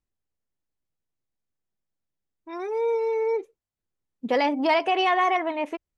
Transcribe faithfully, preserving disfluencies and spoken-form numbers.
Mm, yo le, yo le quería dar el beneficio